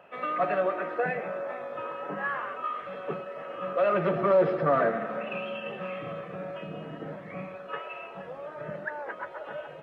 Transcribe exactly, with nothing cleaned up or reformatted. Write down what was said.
I don't know what to say. But that was the first time.